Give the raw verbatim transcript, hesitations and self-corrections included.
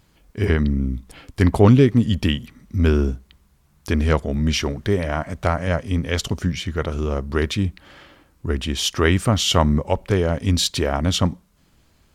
Øhm, den grundlæggende idé med den her rummission, det er, at der er en astrofysiker, der hedder Reggie, Reggie Strafer, som opdager en stjerne, som